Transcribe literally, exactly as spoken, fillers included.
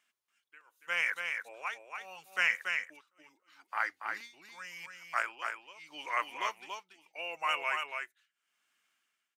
There are fans, fans lifelong fans. fans. I bleed green. I love Eagles. I've loved, loved it all my life.